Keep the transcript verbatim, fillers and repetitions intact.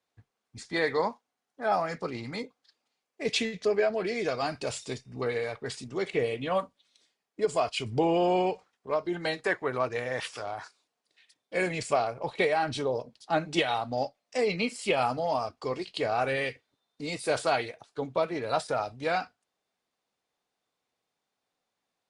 Mi spiego? Eravamo nei primi e ci troviamo lì davanti a, ste due- a questi due canyon. Io faccio, boh, probabilmente è quello a destra. E lui mi fa, ok Angelo, andiamo. E iniziamo a corricchiare, inizia, sai, a scomparire la sabbia.